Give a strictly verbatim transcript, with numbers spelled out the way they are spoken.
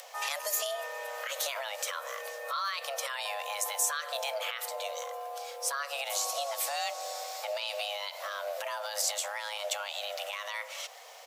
Empathy? I can't really tell that. All I can tell you is that Saki didn't have to do that. Saki could have just eaten the food, and maybe that um, bonobos just really enjoy eating together.